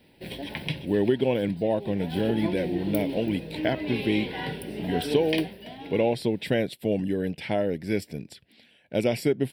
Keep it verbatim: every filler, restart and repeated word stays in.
where we're going to embark on a journey that will not only captivate your soul, but also transform your entire existence. As I said before,